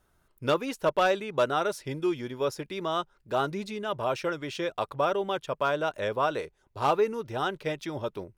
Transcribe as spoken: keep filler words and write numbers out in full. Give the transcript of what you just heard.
નવી સ્થપાયેલી બનારસ હિંદુ યુનિવર્સિટીમાં ગાંધીજીના ભાષણ વિશે અખબારોમાં છપાયેલા અહેવાલે ભાવેનું ધ્યાન ખેંચ્યું હતું.